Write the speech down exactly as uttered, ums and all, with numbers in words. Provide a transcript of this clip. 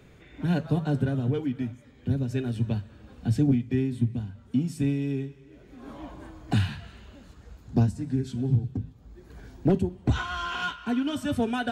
Now I come ask driver where we did. Driver say na Zuba. I say we did Zuba. He say ah, but still get some hope. Moto pa, and you know say for mother.